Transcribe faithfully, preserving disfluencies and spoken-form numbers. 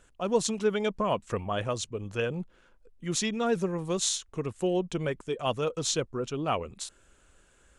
I wasn't living apart from my husband then. You see, neither of us could afford to make the other a separate allowance.